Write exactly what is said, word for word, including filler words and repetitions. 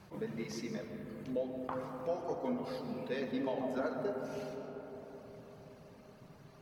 bellissime, mo- poco conosciute di Mozart,